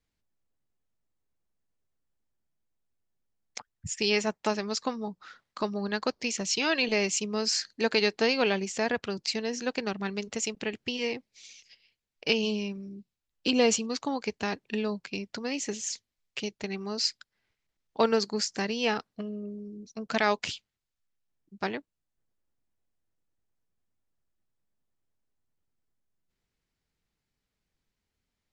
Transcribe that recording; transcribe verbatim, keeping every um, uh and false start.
Sí, exacto. Hacemos como, como una cotización y le decimos lo que yo te digo, la lista de reproducción es lo que normalmente siempre él pide. em, y le decimos como que tal, lo que tú me dices, que tenemos o nos gustaría un, un karaoke, ¿vale?